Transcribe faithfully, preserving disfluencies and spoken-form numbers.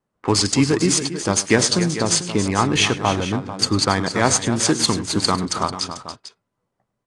Positiver ist, dass gestern das kenianische Parlament zu seiner ersten Sitzung zusammentrat.